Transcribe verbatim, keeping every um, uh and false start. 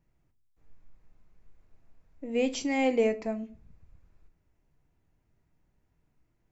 вечное лето